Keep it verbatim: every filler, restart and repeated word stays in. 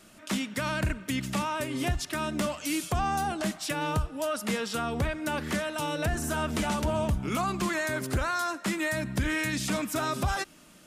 I garbi fajeczka, no i poleciało. Zmierzałem na hel, ale zawiało. Ląduję w krainie tysiąca bajek.